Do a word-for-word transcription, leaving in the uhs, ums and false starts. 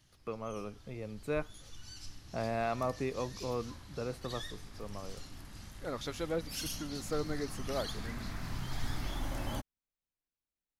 סופר מריו ינצח. אמרתי עוד דלסט אוף אס או סופר מריו. אני חושב שהבעיה שלי פשוט סרט נגד סדרה, כן?